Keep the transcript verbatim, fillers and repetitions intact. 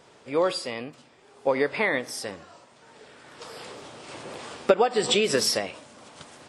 your sin or your parents' sin. But what does Jesus say?